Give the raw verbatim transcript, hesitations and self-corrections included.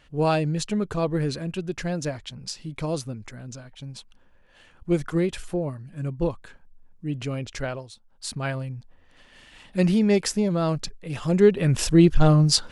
Why, Mister Micawber has entered the transactions, he calls them transactions, with great form in a book, rejoined Traddles, smiling, and he makes the amount a hundred and three pounds